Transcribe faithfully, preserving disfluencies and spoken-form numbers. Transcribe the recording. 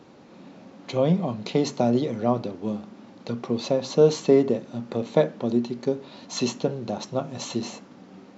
drawing on case studies around the world the professor said that a perfect political system does not exist